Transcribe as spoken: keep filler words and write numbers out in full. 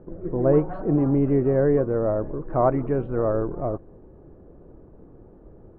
lakes in the immediate area. There are cottages. There are, are